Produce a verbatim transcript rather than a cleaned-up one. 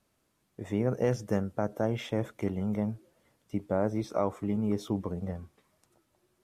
Wird es dem Parteichef gelingen, die Basis auf Linie zu bringen?